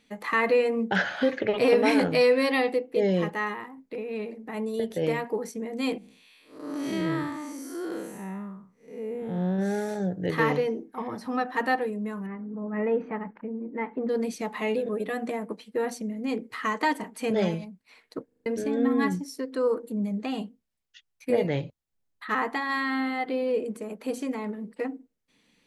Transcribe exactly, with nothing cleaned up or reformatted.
다른 에메, 그렇구나. 에메랄드빛 네, 바다를 많이 네네. 기대하고 오시면은 음, 아, 네네. 다른 어, 정말 바다로 유명한 뭐 말레이시아 같은 나 인도네시아 발리 뭐 이런 데하고 비교하시면은 바다 네, 자체는 조금 음, 실망하실 수도 있는데 그 네네. 바다를 이제 대신할 만큼